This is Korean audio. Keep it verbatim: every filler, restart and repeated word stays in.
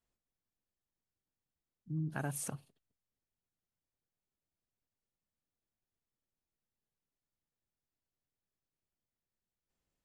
음, 알았어.